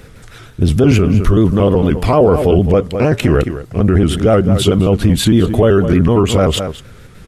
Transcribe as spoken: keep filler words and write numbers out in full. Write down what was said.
His vision proved not only powerful but accurate. Under his guidance, M L T C acquired the Norsas